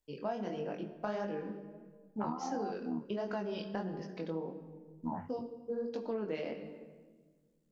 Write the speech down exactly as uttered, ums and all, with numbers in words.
ワイナリーがいっぱいある、もうすぐあ田舎になるんですけど、あ、はい。そういうところで、